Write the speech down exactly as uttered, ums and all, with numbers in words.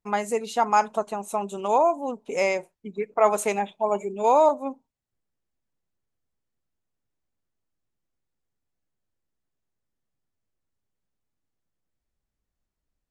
Mas eles chamaram tua atenção de novo? É, pediram para você ir na escola de novo?